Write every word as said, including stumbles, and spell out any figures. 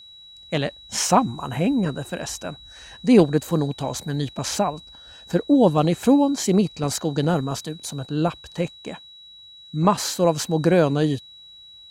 Eller sammanhängande förresten. Det ordet får nog tas med en nypa salt. För ovanifrån ser Mittlandsskogen närmast ut som ett lapptäcke. Massor av små gröna ytor